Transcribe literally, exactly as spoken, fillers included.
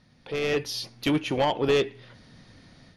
Pads, do what you want with it.